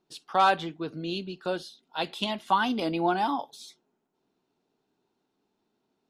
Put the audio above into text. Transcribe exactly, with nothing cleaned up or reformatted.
this project with me because I can't find anyone else.